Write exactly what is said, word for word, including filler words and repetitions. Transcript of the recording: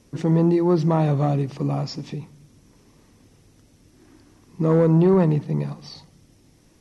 from India was Mayavadi philosophy. No one knew anything else.